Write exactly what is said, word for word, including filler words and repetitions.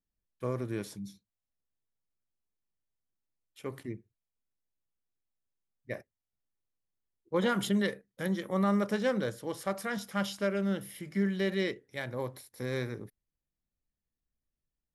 Doğru diyorsunuz. Çok iyi. Ya, hocam şimdi önce onu anlatacağım da o satranç taşlarının figürleri yani o